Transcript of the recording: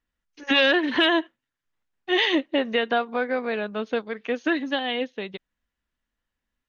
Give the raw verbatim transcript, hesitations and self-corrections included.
Yo tampoco, pero no sé por qué suena eso. Yo